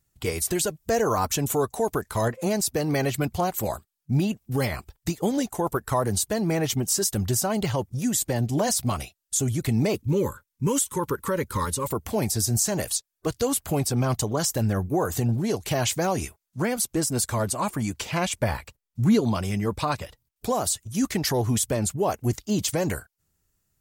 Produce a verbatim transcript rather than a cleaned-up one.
Gates, there's a better option for a corporate card and spend management platform. Meet Ramp, the only corporate card and spend management system designed to help you spend less money so you can make more. Most corporate credit cards offer points as incentives, but those points amount to less than their worth in real cash value. Ramp's business cards offer you cash back, real money in your pocket. Plus, you control who spends what with each vendor.